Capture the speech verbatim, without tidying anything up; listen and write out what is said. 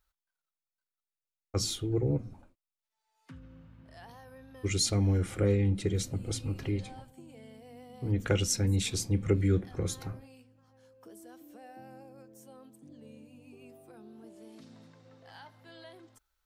Асуру. Ту же самую Фрейю интересно посмотреть. Мне кажется, они сейчас не пробьют просто.